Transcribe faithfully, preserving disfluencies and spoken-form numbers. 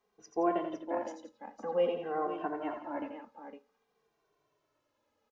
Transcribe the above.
was bored and depressed, awaiting her own coming out party.